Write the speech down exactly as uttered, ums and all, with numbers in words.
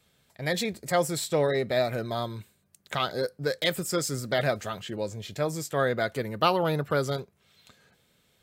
And then she tells this story about her mum. The emphasis is about how drunk she was, and she tells this story about getting a ballerina present